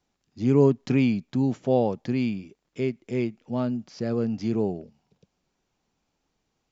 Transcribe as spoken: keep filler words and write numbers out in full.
zero three two four three eight eight one seven zero